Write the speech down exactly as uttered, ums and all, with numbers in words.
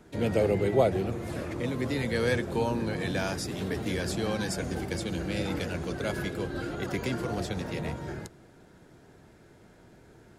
Agropecuario, ¿no? En lo que tiene que ver con las investigaciones, certificaciones médicas, narcotráfico, este, ¿qué informaciones tiene?